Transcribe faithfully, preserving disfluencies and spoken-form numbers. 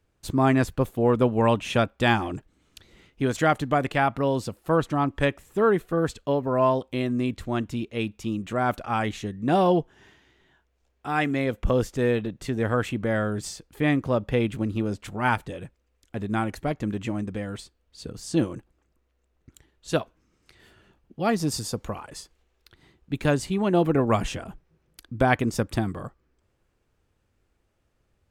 minus before the world shut down. He was drafted by the Capitals, a first-round pick, thirty-first overall in the twenty eighteen draft. I should know. I may have posted to the Hershey Bears fan club page when he was drafted. I did not expect him to join the Bears so soon. So, why is this a surprise? Because he went over to Russia back in September.